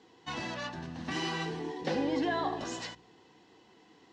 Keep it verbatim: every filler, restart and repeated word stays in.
He's lost.